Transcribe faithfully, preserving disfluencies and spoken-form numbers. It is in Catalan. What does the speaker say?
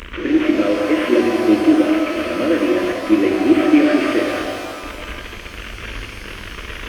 Principal és l'agricultura, la ramaderia i la indústria fustera.